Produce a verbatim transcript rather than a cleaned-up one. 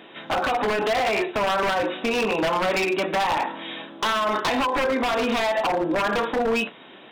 a couple of days, so I'm like fiending. I'm ready to get back. Um, I hope everybody had a wonderful week.